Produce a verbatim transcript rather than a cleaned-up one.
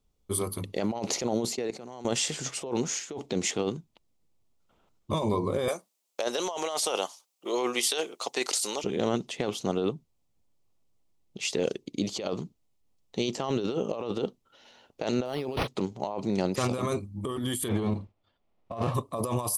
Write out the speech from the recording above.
zaten. E, mantıken olması gereken o ama işte çocuk sormuş. Yok demiş kadın. Allah Allah. E Ben dedim ambulansı ara. Öldüyse kapıyı kırsınlar. Hemen şey yapsınlar dedim. İşte ilk yardım. İyi tamam dedi. Aradı. Ben de hemen yola çıktım. Abim gelmiş. sen de hemen öldüyse diyorsun. Adam, adam hasta.